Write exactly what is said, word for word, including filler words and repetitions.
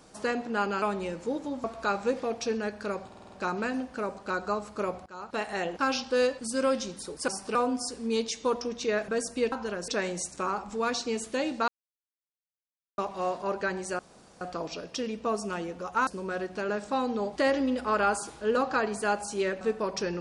Dostępna na stronie w w w kropka wypoczynek kropka men kropka gov kropka p l. Każdy z rodziców chce mieć poczucie bezpieczeństwa właśnie z tej bazy o organizatorze, czyli pozna jego adres, numery telefonu, termin oraz lokalizację wypoczynku.